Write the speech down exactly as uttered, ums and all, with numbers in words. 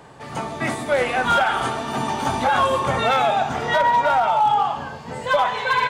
This way and that. Cast from her the cloud. But